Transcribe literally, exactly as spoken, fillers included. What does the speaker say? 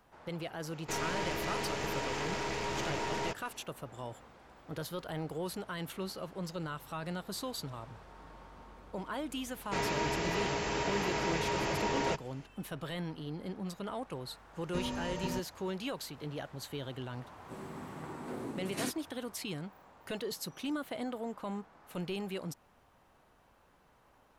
Wenn wir also die Zahl der Fahrzeuge verdoppeln, steigt auch der Kraftstoffverbrauch. Und das wird einen großen Einfluss auf unsere Nachfrage nach Ressourcen haben. Um all diese Fahrzeuge zu bewegen, holen wir Kohlenstoff aus dem Untergrund und verbrennen ihn in unseren Autos, wodurch all dieses Kohlendioxid in die Atmosphäre gelangt. Wenn wir das nicht reduzieren, könnte es zu Klimaveränderungen kommen, von denen wir uns